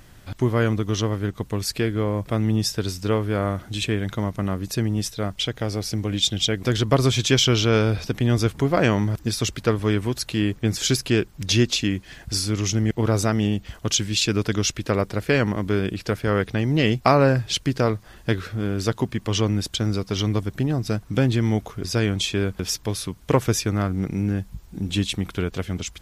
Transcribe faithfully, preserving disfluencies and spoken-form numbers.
Wpływają do Gorzowa Wielkopolskiego. Pan minister zdrowia, dzisiaj rękoma pana wiceministra, przekazał symboliczny czek. Także bardzo się cieszę, że te pieniądze wpływają. Jest to szpital wojewódzki, więc wszystkie dzieci z różnymi urazami oczywiście do tego szpitala trafiają, aby ich trafiało jak najmniej, ale szpital, jak zakupi porządny sprzęt za te rządowe pieniądze, będzie mógł zająć się w sposób profesjonalny dziećmi, które trafią do szpitala.